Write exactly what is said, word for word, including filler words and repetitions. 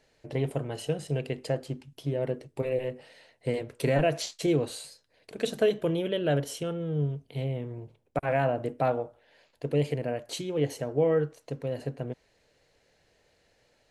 entrega información, sino que ChatGPT ahora te puede eh, crear archivos. Creo que eso está disponible en la versión em, pagada, de pago. Te puede generar archivos, ya sea Word, te puede hacer también